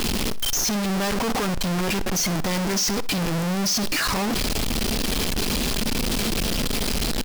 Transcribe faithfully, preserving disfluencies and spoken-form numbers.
Sin embargo, continuó representándose en el Music Hall